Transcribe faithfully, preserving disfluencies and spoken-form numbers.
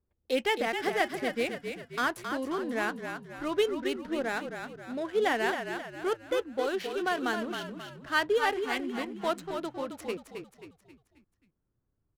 এটা দেখা যাচ্ছে যে আজ তরুণরা, প্রবীণ বৃদ্ধরা, মহিলারা, প্রত্যেক বয়সসীমার মানুষ খাদি আর হ্যান্ডলুম পছন্দ করছে।